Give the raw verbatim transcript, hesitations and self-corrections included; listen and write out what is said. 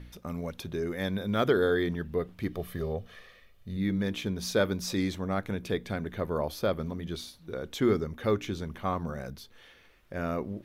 on what to do. And another area in your book, People Fuel, you mentioned the seven C's. We're not going to take time to cover all seven. Let me just, uh, two of them, coaches and comrades. Uh,